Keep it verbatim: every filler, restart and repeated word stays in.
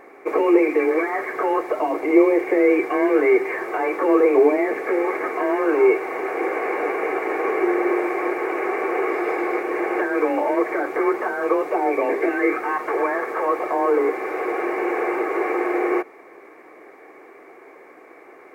Calling the west coast of U S A only. I'm calling west coast only. Tango, Oscar two, Tango, Tango, five up west coast only.